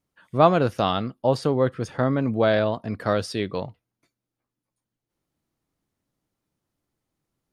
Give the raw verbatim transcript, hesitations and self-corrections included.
Ramanathan also worked with Hermann Weyl and Kara Siegel.